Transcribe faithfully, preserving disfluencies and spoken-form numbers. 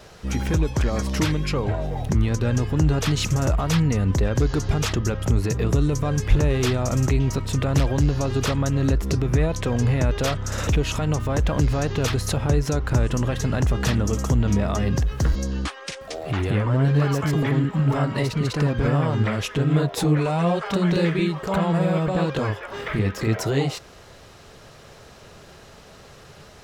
Die Philip Glass Truman Show. Ja, deine Runde hat nicht mal annähernd derbe gepuncht, du bleibst nur sehr irrelevant Player. Im Gegensatz zu deiner Runde war sogar meine letzte Bewertung härter. Du schrei noch weiter und weiter bis zur Heiserkeit und reicht dann einfach keine Rückrunde mehr ein. Ja, meine letzten Runden waren echt nicht der Burner. Stimme zu laut und der Beat kaum hörbar, doch jetzt geht's richtig.